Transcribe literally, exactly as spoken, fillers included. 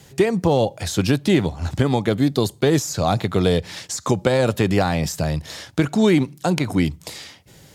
Tempo è soggettivo, l'abbiamo capito spesso anche con le scoperte di Einstein, per cui anche qui